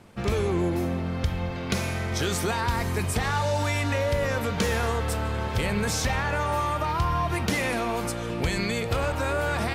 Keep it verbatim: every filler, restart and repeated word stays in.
blue, just like the tower we never built in the shadow of all the guilt when the other